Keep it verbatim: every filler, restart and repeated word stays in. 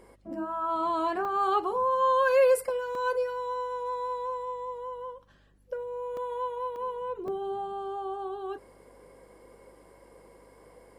Gara voice Claudia,